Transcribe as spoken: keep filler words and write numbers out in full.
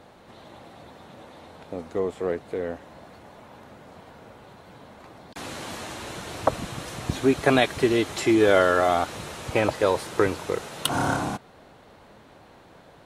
It goes right there. So we connected it to our uh, handheld sprinkler.